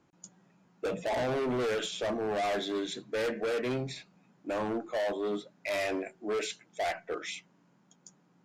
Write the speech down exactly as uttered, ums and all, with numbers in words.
The following list summarizes bedwettings, known causes, and risk factors.